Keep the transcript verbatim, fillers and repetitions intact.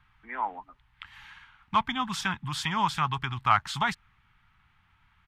Minha honra. Na opinião do, sen do senhor, senador Pedro Táxi, vai